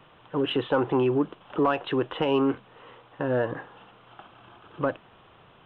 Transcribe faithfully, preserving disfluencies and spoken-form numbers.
which is something you would like to attain, uh, but